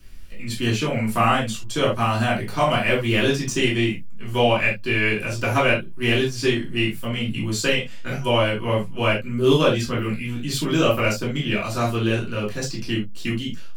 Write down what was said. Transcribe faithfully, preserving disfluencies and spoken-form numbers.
inspirationen far-instruktørparet her, det kommer af reality-tv, hvor at, øh, altså der har været reality-tv formentlig i U S A, ja. hvor, hvor, hvor at mødre ligesom er blevet isoleret fra deres familier, og så har fået lavet, lavet plastikkirurgi,